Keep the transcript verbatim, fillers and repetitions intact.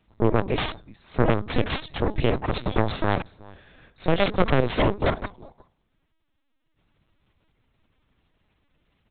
we're going to be seven ticks to appear across the whole side. So I just click on the same block.